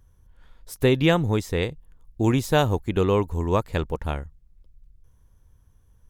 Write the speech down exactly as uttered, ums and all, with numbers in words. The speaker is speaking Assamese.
ষ্টেডিয়াম হৈছে ওড়িশা হকী দলৰ ঘৰুৱা খেলপথাৰ।